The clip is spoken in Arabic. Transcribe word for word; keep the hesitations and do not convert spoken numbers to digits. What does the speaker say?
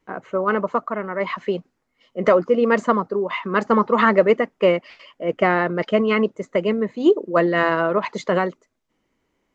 وانا بفكر انا رايحه فين. انت قلت لي مرسى مطروح، مرسى مطروح عجبتك كمكان يعني بتستجم فيه ولا رحت اشتغلت؟